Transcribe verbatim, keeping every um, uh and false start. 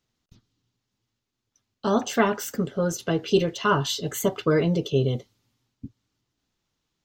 All tracks composed by Peter Tosh except where indicated.